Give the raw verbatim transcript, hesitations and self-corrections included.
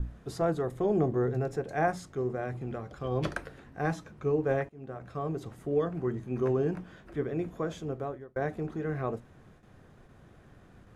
besides our phone number, and that's at ask go vacuum dot com. ask go vacuum dot com is a form where you can go in if you have any question about your vacuum cleaner, how to